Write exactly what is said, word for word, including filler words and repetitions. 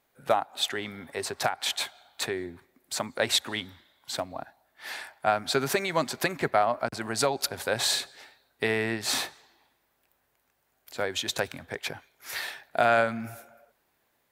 that stream is attached to some, a screen somewhere. Um, so the thing you want to think about as a result of this is, so I was just taking a picture. Um,